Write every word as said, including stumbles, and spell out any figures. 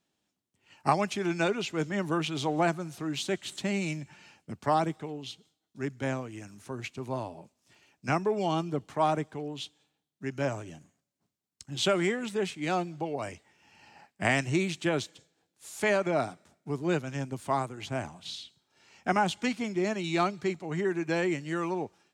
I want you to notice with me in verses eleven through sixteen, the prodigal's rebellion, first of all. Number one, the prodigal's rebellion. And so here's this young boy, and he's just fed up with living in the Father's house. Am I speaking to any young people here today, and you're a little